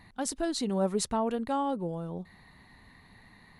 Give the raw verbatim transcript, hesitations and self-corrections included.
I suppose you know every spout and gargoyle.